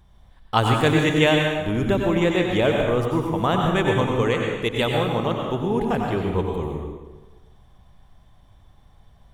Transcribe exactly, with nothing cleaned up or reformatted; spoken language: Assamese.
আজিকালি যেতিয়া দুয়োটা পৰিয়ালে বিয়াৰ খৰচবোৰ সমানভাৱে বহন কৰে তেতিয়া মই মনত বহুত শান্তি অনুভৱ কৰোঁ।